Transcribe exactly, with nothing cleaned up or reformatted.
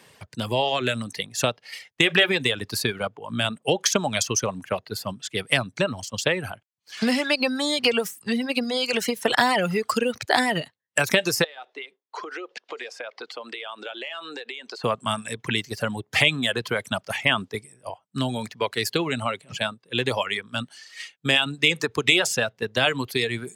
öppna val eller någonting. Så att det blev ju en del lite sura på. Men också många socialdemokrater som skrev äntligen någon som säger det här. Men hur mycket mygel och, hur mycket mygel och fiffel är det och hur korrupt är det? Jag ska inte säga att det är korrupt på det sättet som det är i andra länder. Det är inte så att man politiker tar emot pengar. Det tror jag knappt har hänt. Det, ja, någon gång tillbaka i historien har det kanske hänt. Eller det har det ju. Men, men det är inte på det sättet. Däremot så är det ju